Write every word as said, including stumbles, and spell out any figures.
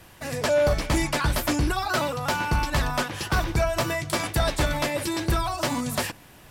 He got to know